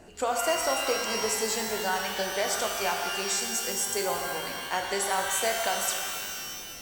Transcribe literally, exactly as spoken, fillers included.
Process of taking a decision regarding the rest of the applications is still ongoing. At this outset, consider